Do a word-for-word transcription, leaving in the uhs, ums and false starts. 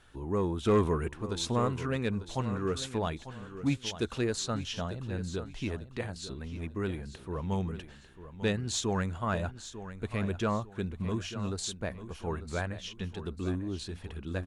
rose over it with a slanting and ponderous flight, reached the clear sunshine and appeared dazzlingly brilliant for a moment, then, soaring higher, became a dark and motionless speck before it vanished into the blue as if it had left